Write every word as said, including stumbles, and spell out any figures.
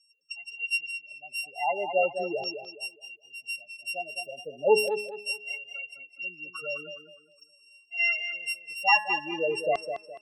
amongst the oligarchy of, to some extent, the most in Ukraine. And the fact that you